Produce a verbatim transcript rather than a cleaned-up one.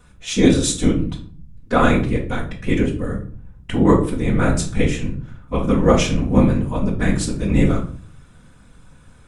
She is a student, dying to get back to Petersburg to work for the emancipation of the Russian woman on the banks of the Neva.